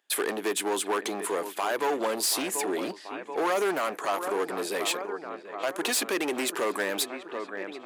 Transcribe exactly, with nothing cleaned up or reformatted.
for individuals working for a five oh one c three or other nonprofit organization. By participating in these programs,